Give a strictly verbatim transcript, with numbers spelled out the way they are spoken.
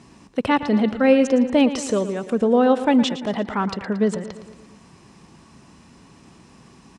The captain had praised and thanked Sylvia for the loyal friendship that had prompted her visit.